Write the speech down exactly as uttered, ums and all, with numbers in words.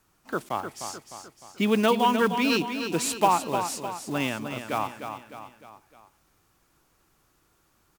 sacrifice. He would no longer be the spotless Lamb of God.